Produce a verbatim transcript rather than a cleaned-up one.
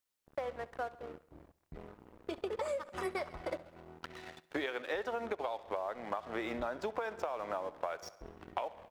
Für Ihren älteren Gebrauchtwagen machen wir Ihnen einen super Entzahlungnahmepreis. Auch